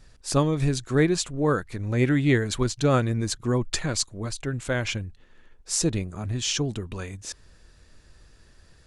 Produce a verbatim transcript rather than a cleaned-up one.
Some of his greatest work in later years was done in this grotesque Western fashion, sitting on his shoulder blades.